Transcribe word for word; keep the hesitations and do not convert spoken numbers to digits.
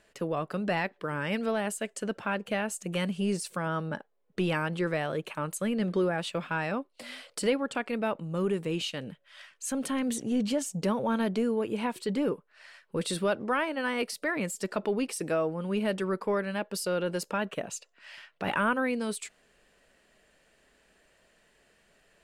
to welcome back Brian Velasek to the podcast. Again, he's from Beyond Your Valley Counseling in Blue Ash, Ohio. Today we're talking about motivation. Sometimes you just don't want to do what you have to do, which is what Brian and I experienced a couple weeks ago when we had to record an episode of this podcast. By honoring those tr-